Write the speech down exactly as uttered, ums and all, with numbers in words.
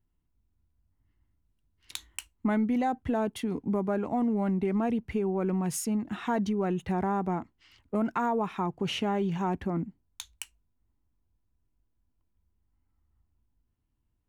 Mambila Plateau babal on wonde mari pewol masin ha diwal Taraba, ɗon awa haako shayi ha ton.